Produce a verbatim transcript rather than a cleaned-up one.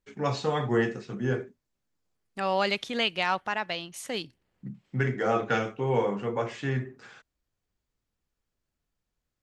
musculação aguenta, sabia? Olha que legal, parabéns. Isso aí. Obrigado, cara. Eu tô, eu já baixei